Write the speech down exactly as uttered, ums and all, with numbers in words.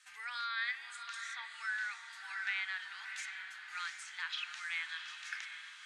Bronze, somewhere morena look, some bronze slash morena look.